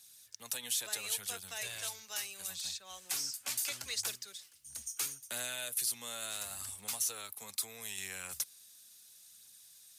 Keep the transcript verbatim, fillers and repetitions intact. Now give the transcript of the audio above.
Não tenho os sete euros. Eu papei é. tão bem hoje ao almoço. O que é que comeste, Arthur? Uh, fiz uma, uma massa com atum e... Uh,